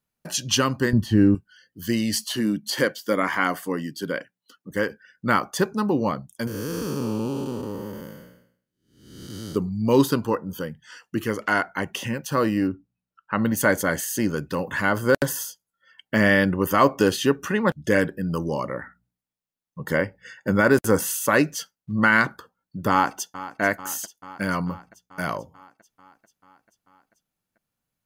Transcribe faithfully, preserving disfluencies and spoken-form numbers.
Let's jump into these two tips that I have for you today. Okay. Now, tip number one, and the most important thing, because I, I can't tell you how many sites I see that don't have this. And without this, you're pretty much dead in the water. Okay. And that is a sitemap dot X M L.